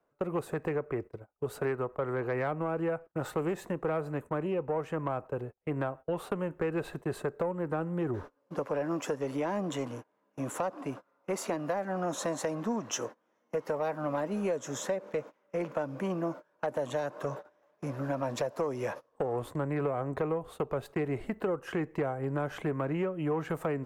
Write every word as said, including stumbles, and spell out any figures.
Trgu svetega Petra. V sredo prvega januarja, na slovesni praznik Marije Božje Matere in na oseminpetdeseti svetovni dan miru. Dopo l'annuncio degli angeli, infatti, essi andarono senza indugio e trovarono Maria, Giuseppe e il bambino adagiato in una mangiatoia. Po oznanilu angelov so pastirji hitro odšli tja in našli Marijo, Jožefa in